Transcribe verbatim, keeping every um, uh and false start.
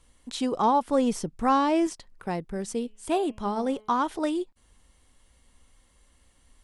"Aren't you awfully surprised?" cried Percy. "Say, Polly, awfully."